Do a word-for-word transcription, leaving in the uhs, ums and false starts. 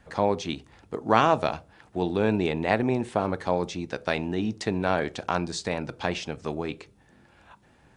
pharmacology, but rather will learn the anatomy and pharmacology that they need to know to understand the patient of the week.